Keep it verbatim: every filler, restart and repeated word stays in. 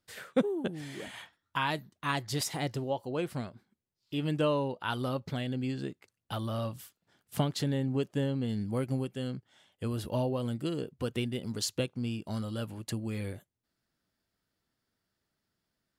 I I just had to walk away from them. Even though I love playing the music, I love functioning with them and working with them. It was all well and good, but they didn't respect me on a level to where